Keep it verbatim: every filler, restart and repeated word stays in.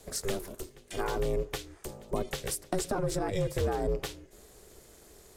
Next level, you know what I mean? But it's establishing an eighty line.